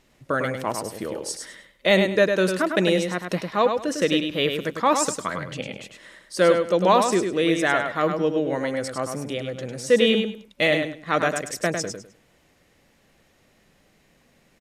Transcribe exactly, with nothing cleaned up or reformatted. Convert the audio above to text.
burning fossil fuels, and that those companies have to help the city pay for the cost of climate change. So the lawsuit lays out how global warming is causing damage in the city and how that's expensive.